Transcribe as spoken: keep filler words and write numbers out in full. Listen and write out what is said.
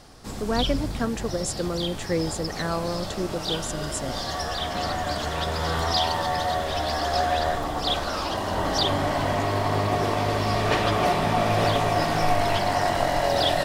The wagon had come to rest among the trees an hour or two before sunset.